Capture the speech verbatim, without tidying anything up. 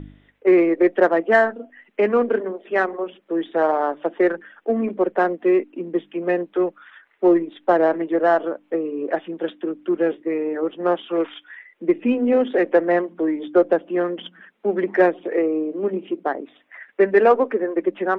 eh, de traballar e non renunciamos pois a facer un importante investimento pois para mellorar eh, as infraestructuras de os nosos veciños e tamén pois dotacións públicas eh, municipais. Dende logo que dende que chegamos